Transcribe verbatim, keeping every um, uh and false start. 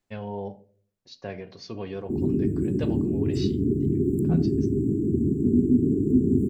をしてあげるとすごい喜んでくれて、僕も嬉しいっていう感じですね。